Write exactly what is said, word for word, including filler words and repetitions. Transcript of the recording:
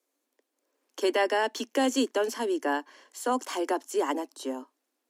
게다가 빚까지 있던 사위가 썩 달갑지 않았죠.